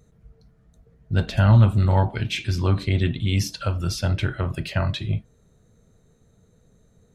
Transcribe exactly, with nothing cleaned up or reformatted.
The Town of Norwich is located east of the center of the county.